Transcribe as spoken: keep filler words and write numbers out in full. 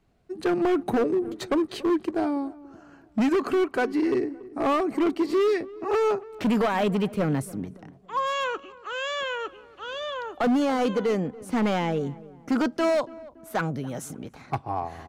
정말 공처럼 키울 기다. 니도 그럴 까지 어 그럴 끼지 어? 그리고 아이들이 태어났습니다. 언니의 아이들은 사내 아이, 그것도 쌍둥이였습니다.